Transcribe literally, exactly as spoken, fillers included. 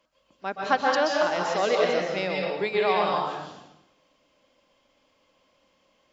My punches are as solid as a nail. Bring it on.